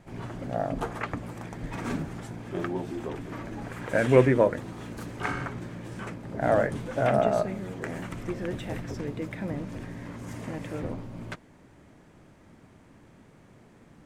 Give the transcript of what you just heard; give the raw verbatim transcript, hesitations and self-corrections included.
Um, and we'll be voting. And we'll be voting. All right. Uh, Just so you're aware, these are the checks, so they did come in in a total